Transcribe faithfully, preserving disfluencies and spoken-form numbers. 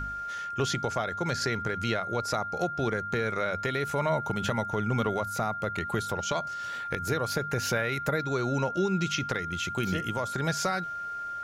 Lo si può fare come sempre via WhatsApp oppure per telefono. Cominciamo col numero WhatsApp, che questo lo so, è zero sette sei tre due uno uno uno uno tre zero, quindi sì. I vostri messaggi.